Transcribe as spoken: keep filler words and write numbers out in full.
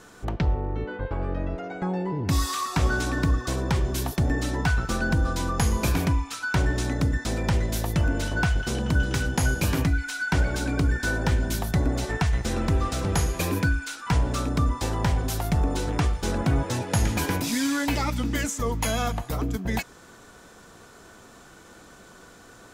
So bad, got to be